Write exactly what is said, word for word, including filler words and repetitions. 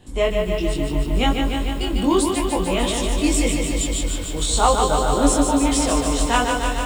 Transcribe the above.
Ministério do Desenvolvimento, Indústria, Comércio e Serviços. O saldo da balança comercial do Estado